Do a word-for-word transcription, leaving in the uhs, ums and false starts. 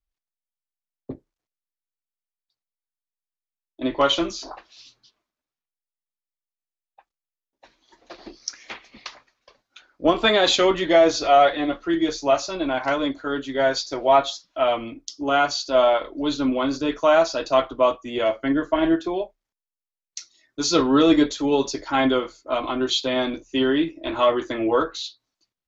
Any questions? One thing I showed you guys uh, in a previous lesson, and I highly encourage you guys to watch um, last uh, Wisdom Wednesday class, I talked about the uh, Finger Finder tool. This is a really good tool to kind of um, understand theory and how everything works.